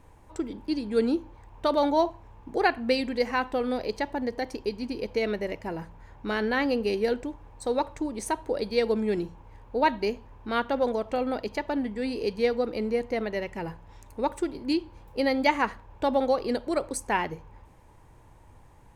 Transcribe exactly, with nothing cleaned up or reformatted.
tuɗi ɗiɗi joni toɓo ngo ɓurat beydude ha tolno e capanɗe tati e ɗiɗi e temedere kala ma nangue ngue yaltu so waktuji sappo e jeegom yoni wadde ma toɓo ngo tolno e capanɗe joyyi e jeegom e nder temedere kala waktuji ɗi ina jaaha toɓo ngo ina ɓuura ɓustade